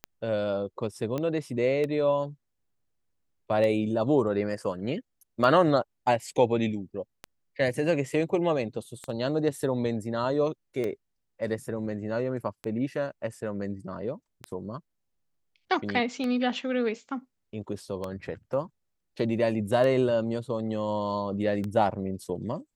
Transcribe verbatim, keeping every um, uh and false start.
Eh, col secondo desiderio farei il lavoro dei miei sogni, ma non a scopo di lucro. Cioè, nel senso che se io in quel momento sto sognando di essere un benzinaio, che ed essere un benzinaio mi fa felice, essere un benzinaio, insomma, quindi Ok, sì, mi piace pure questa. in questo concetto, cioè di realizzare il mio sogno, di realizzarmi, insomma.